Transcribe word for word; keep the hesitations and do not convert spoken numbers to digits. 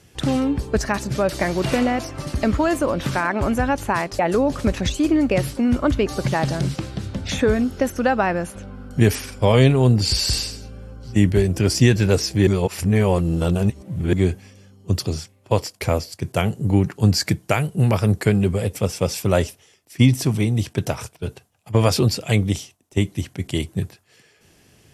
Tun betrachtet Wolfgang Gutberlet Impulse und Fragen unserer Zeit. Dialog mit verschiedenen Gästen und Wegbegleitern. Schön, dass du dabei bist. Wir freuen uns, liebe Interessierte, dass wir auf Neon an einer Wege unseres Podcasts Gedankengut uns Gedanken machen können über etwas, was vielleicht viel zu wenig bedacht wird, aber was uns eigentlich täglich begegnet.